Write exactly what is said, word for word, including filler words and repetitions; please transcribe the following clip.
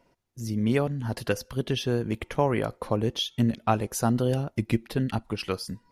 Simeon hatte das britische Victoria College in Alexandria, Ägypten abgeschlossen.